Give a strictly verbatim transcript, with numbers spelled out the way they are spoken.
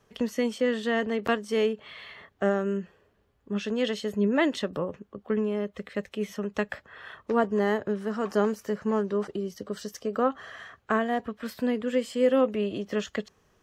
W takim sensie, że najbardziej, um, może nie, że się z nim męczę, bo ogólnie te kwiatki są tak ładne, wychodzą z tych moldów i z tego wszystkiego, ale po prostu najdłużej się je robi i troszkę